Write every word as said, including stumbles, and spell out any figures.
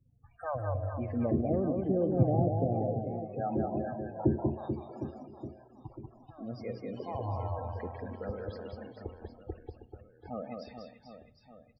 Even my own children yes, yes, yes, yes. Good twin brothers or something. Alright, alright, alright, alright.